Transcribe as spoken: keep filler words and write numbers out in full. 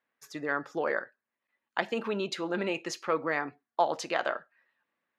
through their employer. I think we need to eliminate this program altogether.